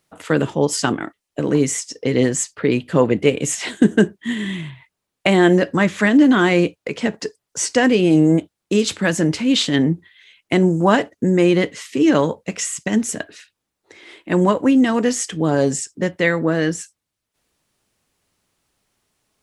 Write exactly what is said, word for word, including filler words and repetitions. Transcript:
for the whole summer. At least it is pre-COVID days. And my friend and I kept studying each presentation and what made it feel expensive. And what we noticed was that there was